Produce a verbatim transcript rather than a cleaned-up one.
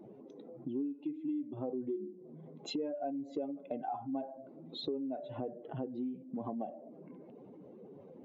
Zulkifli Baharudin, Chia Ann Siang and Ahmad Sonaj Haji Muhammad.